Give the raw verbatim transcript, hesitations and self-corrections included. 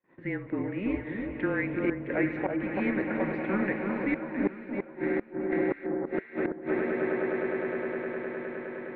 Zamboni during the ice hockey game. It comes through and it comes